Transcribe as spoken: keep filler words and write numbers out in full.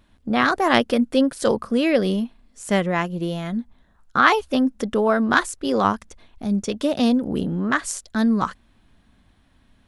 "Now that I can think so clearly," said Raggedy Ann, "I think the door must be locked, and to get in we must unlock it."